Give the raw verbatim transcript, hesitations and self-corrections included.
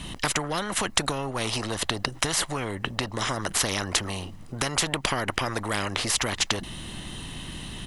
After one foot to go away he lifted, This word did Muhammad say unto me. Then to depart upon the ground he stretched it.